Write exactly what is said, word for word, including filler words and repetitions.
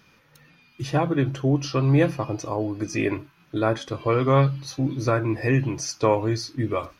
„Ich habe den Tod schon mehrfach ins Auge gesehen“, leitete Holger zu seinen Heldenstorys über.